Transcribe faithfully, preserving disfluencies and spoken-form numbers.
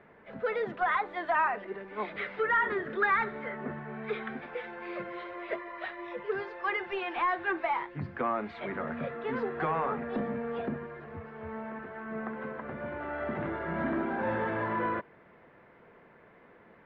Put his glasses on. Put on his glasses. He was going to be an acrobat. He's gone, sweetheart. He's gone.